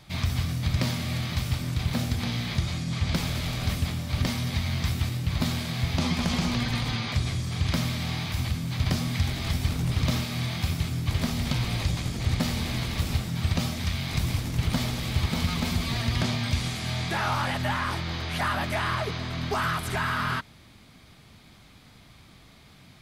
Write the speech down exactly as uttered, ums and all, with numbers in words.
Come again, what's gone?